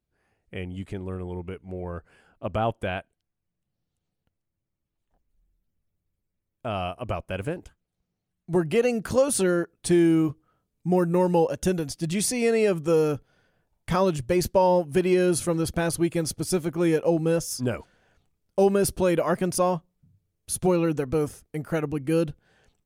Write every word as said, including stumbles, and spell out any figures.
and you can learn a little bit more about that, uh, about that event. We're getting closer to more normal attendance. Did you see any of the college baseball videos from this past weekend, specifically at Ole Miss? No. Ole Miss played Arkansas. Spoiler, they're both incredibly good.